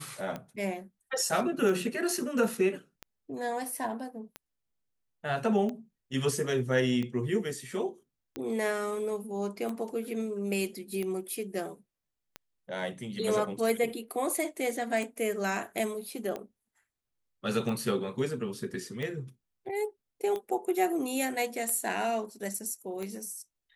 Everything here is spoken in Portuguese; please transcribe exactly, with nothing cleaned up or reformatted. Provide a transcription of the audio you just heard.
Ah, É. é sábado? Eu achei que era segunda-feira. Não, é sábado. Ah, tá bom. E você vai, vai pro Rio ver esse show? Não, não vou. Tenho um pouco de medo de multidão. Ah, entendi. E Mas uma coisa aconteceu. que com certeza vai ter lá é multidão. Mas aconteceu alguma coisa pra você ter esse medo? É, tem um pouco de agonia, né? De assalto, dessas coisas.